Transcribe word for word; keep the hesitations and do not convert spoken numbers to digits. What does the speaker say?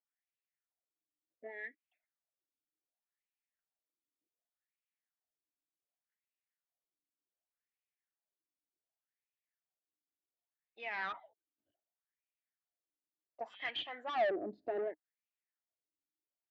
Mhm. Ja, das kann schon sein. Und dann